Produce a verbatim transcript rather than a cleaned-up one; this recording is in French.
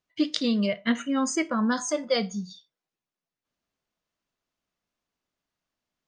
Peking, influencé par Marcel Dadi.